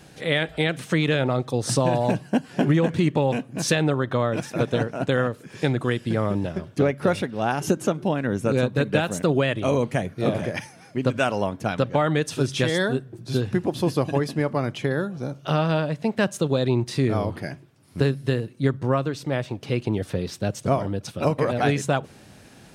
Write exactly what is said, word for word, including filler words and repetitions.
Aunt, Aunt Frida and Uncle Saul, real people, send their regards, but they're they're in the great beyond now. Do I crush a glass at some point, or is that yeah, something that, That's different? The wedding. Oh, okay. Yeah. Okay. We the, did that a long time the ago. The bar mitzvah is just... The, the, just people supposed to hoist me up on a chair? Is that? Uh, I think that's the wedding, too. Oh, okay. The the Your brother smashing cake in your face, that's the oh, bar mitzvah. Okay. At least that...